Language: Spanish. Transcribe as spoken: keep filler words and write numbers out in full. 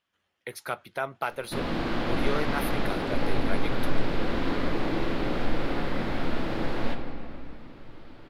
Ex-capitán Patterson murió en África durante el trayecto.